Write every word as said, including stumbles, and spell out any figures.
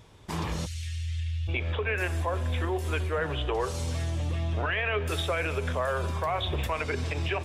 He put it in park, threw open the driver's door, ran out the side of the car, across the front of it, and jumped